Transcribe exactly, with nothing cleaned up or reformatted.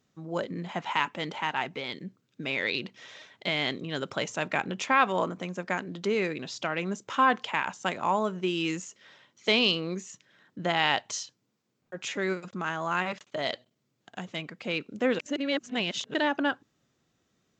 wouldn't have happened had I been married. And, you know, the place I've gotten to travel and the things I've gotten to do, you know, starting this podcast, like all of these things that are true of my life that I think, okay, there's a city man smash. Could happen up.